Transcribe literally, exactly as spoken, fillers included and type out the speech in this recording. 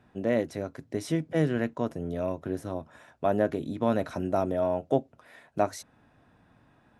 근데 제가 그때 실패를 했거든요. 그래서 만약에 이번에 간다면 꼭 낚시